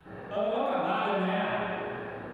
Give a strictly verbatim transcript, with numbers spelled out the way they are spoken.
เออกลับบ้านเลยแม่